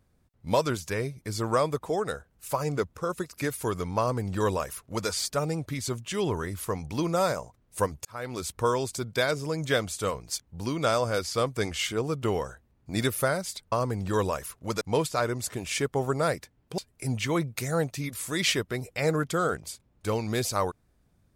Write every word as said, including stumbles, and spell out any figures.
Mother's Day is around the corner. Find the perfect gift for the mom in your life with a stunning piece of jewelry from Blue Nile. From timeless pearls to dazzling gemstones, Blue Nile has something she'll adore. Need it fast? Mom in your life with it. Most items can ship overnight. Plus, enjoy guaranteed free shipping and returns. Don't miss our